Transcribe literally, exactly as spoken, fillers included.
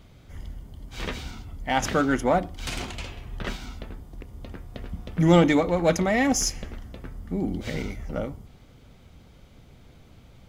Asperger's what? You want to do what, what, what to my ass? Ooh, hey, hello.